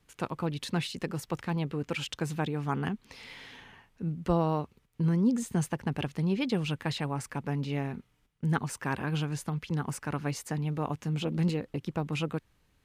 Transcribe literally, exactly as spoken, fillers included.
te okoliczności tego spotkania były troszeczkę zwariowane, bo no, nikt z nas tak naprawdę nie wiedział, że Kasia Łaska będzie na Oscarach, że wystąpi na oscarowej scenie, bo o tym, że będzie Ekipa Bożego